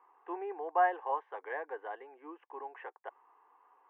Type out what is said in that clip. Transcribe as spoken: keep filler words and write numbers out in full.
तुमी मोबायल हो सगळ्या गजालींक यूज करूंक शकता.